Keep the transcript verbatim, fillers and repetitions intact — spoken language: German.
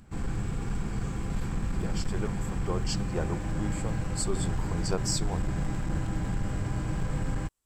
Die Erstellung von deutschen Dialogbüchern zur Synchronisation.